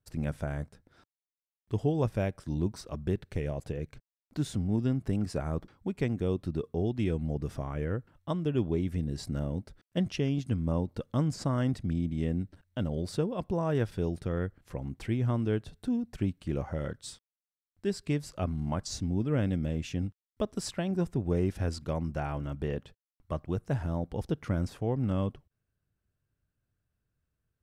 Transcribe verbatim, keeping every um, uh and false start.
effect. The whole effect looks a bit chaotic. To smoothen things out, we can go to the audio modifier under the waviness node and change the mode to unsigned median and also apply a filter from three hundred to three kilohertz. This gives a much smoother animation, but the strength of the wave has gone down a bit. But with the help of the transform node,